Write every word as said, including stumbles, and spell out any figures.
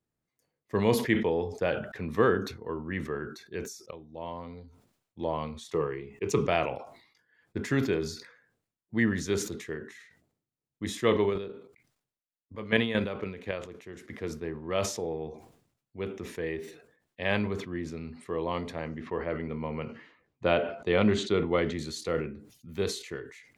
For most people that convert or revert, it's a long, long story. It's a battle. The truth is, we resist the church. We struggle with it. But many end up in the Catholic Church because they wrestle with the faith and with reason for a long time before having the moment that they understood why Jesus started this church.